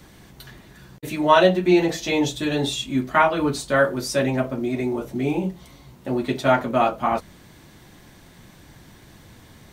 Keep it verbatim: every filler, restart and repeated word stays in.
If you wanted to be an exchange student, you probably would start with setting up a meeting with me, and we could talk about possible